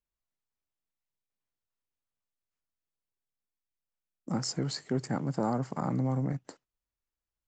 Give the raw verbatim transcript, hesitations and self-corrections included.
على السايبر سيكيورتي عامة أعرف عنه معلومات.